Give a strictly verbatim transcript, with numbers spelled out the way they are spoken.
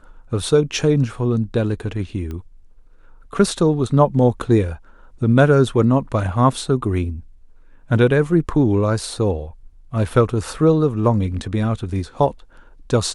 of so changeful and delicate a hue. Crystal was not more clear, the meadows were not by half so green, and at every pool I saw I felt a thrill of longing to be out of these hot, dusty